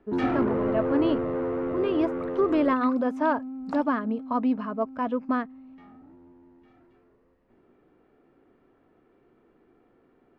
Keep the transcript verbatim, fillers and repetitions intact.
दुष्ट भएर पनि कुनै यस्तो बेला आउँदछ जब हामी अभिभावकका रूपमा